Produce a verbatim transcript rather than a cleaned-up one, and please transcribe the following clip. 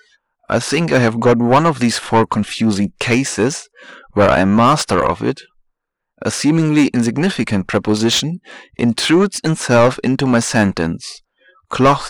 I think I have got one of these four confusing cases where I am master of it. A seemingly insignificant preposition intrudes itself into my sentence. Cloth